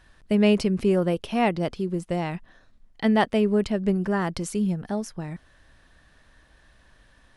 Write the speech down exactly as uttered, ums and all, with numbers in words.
They made him feel they cared that he was there, and that they would have been glad to see him elsewhere.